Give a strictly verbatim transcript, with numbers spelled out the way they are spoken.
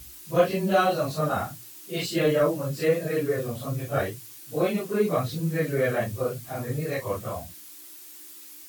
भाटिंडा जंक्शना एशियायाव मोनसे रेलवे जंक्शननिफ्राय बयनिख्रुइ बांसिन रेलवे लाइनफोर थांनायनि रेकर्ड दं।